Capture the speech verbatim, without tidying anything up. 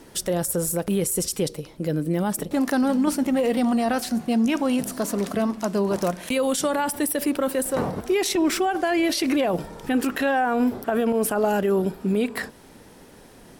Și astăzi, dacă este să citești gândul dumneavoastră. Pentru că noi nu suntem remunerați și suntem nevoiți ca să lucrăm adăugător. E ușor astăzi să fii profesor? E și ușor, dar e și greu. Pentru că avem un salariu mic